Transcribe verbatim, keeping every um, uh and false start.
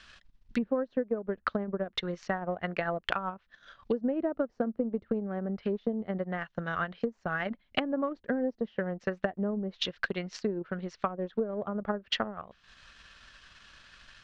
before Sir Gilbert clambered up to his saddle and galloped off, was made up of something between lamentation and anathema on his side, and the most earnest assurances that no mischief could ensue from his father's will on the part of Charles.